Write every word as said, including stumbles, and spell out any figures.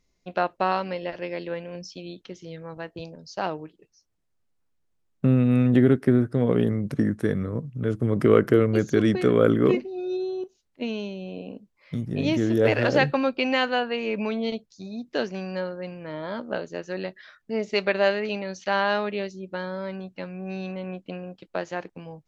Mi papá me la regaló en un C D que se llamaba Dinosaurios. Mm, yo creo que eso es como bien triste, ¿no? No es como que va a caer un Es meteorito súper o algo triste. y Y tienen que es súper, o sea, viajar. como que nada de muñequitos ni nada de nada. O sea, solo es de verdad de dinosaurios y van y caminan y tienen que pasar como